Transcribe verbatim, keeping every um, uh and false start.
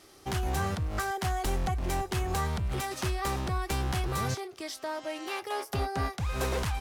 Она летать любила. Ключи от новенькой машинки, чтобы не грустить.